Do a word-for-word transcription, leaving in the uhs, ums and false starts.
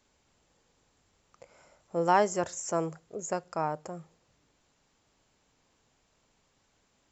лазерсон заката